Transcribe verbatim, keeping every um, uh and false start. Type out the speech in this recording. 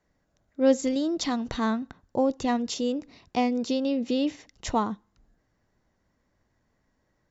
Rosaline Chan Pang O Thiam Chin and Genevieve Chua